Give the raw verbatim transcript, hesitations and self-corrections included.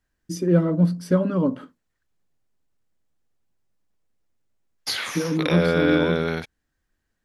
C'est c'est en Europe. C'est en Europe, c'est en Europe. Euh,